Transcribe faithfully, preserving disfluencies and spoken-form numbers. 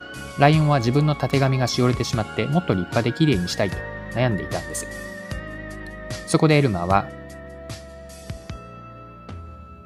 ライオンは自分のたてがみがしおれてしまってもっと立派できれいにしたいと悩んでいたんです。そこでエルマーは、